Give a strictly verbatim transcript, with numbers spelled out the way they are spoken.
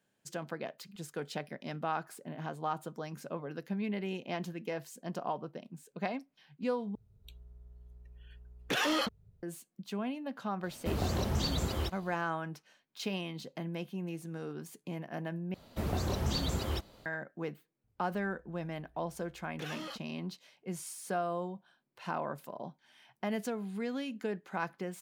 don't forget to just go check your inbox, and it has lots of links over to the community and to the gifts and to all the things. Okay. You'll is joining the conversation around change and making these moves in an amazing with other women also trying to make change is so powerful. And it's a really good practice